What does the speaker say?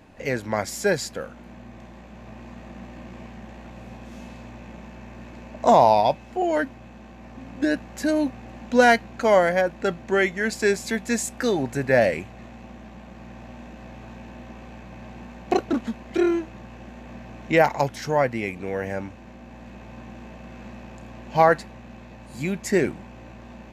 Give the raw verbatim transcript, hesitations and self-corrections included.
is my sister. Aw, poor little black car had to bring your sister to school today. Yeah, I'll try to ignore him. Heart, you too.